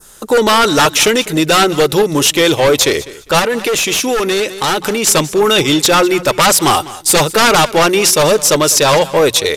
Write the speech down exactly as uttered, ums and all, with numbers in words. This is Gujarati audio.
બાળકોમાં લાક્ષણિક નિદાન વધુ મુશ્કેલ હોય છે કારણ કે શિશુઓને આંખની સંપૂર્ણ હિલચાલની તપાસમાં સહકાર આપવાની સહજ સમસ્યાઓ હોય છે.